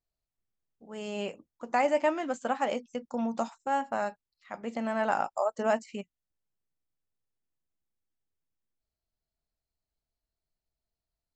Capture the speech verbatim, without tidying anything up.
وكنت عايزة أكمل بس صراحة لقيت سيت كوم تحفة، فحبيت إن أنا لا أقعد الوقت فيها.